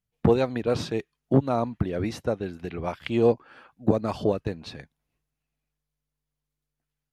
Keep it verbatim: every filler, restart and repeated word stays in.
puede admirarse una amplia vista desde el Bajío guanajuatense.